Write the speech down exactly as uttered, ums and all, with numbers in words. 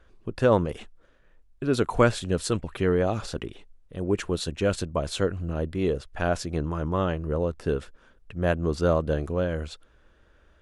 But tell me, it is a question of simple curiosity, and which was suggested by certain ideas passing in my mind relative to Mademoiselle Danglars.